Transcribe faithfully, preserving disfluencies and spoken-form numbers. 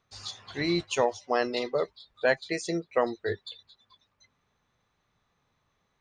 Screech of my neighbor practicing trumpet.